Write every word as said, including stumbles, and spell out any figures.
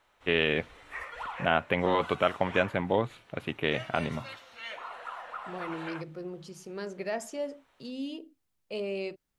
Eh, nada, tengo total confianza en vos, así que ánimo. Bueno, Miguel, pues muchísimas gracias y eh,